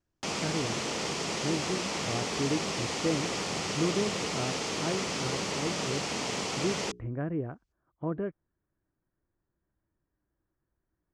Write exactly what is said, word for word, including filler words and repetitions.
ᱫᱟᱲᱮᱭᱟᱜᱼᱟ᱾ ᱢᱩᱨᱜᱟᱹ ᱟᱨ ᱪᱤᱲᱤᱡ instant noodles R I R I S read ᱴᱷᱮᱸᱜᱟ ᱨᱮᱭᱟᱜ ᱚᱨᱰᱟᱨ